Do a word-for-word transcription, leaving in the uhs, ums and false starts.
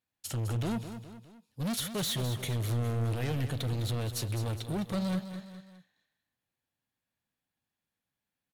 В том году у нас в поселке, в районе, который называется Гиват-Ульпана,